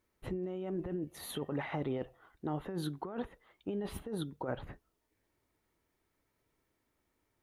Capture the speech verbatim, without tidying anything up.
Tenna-am-d ad am-d-tessuɣ leḥrir neɣ tazewwaɣt, ini-as tazewwaɣt.